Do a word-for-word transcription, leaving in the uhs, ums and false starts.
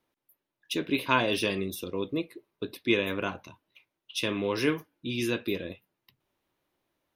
Če prihaja ženin sorodnik, odpiraj vrata, če možev, jih zapiraj.